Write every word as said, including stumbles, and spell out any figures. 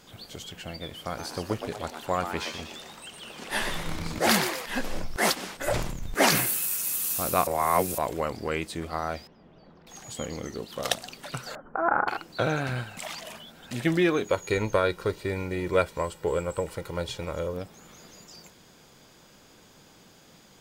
Just to try and get it far. It's to whip it like fly fishing. Like that. Wow, that went way too high. It's not even going to go far. You can reel it back in by clicking the left mouse button. I don't think I mentioned that earlier.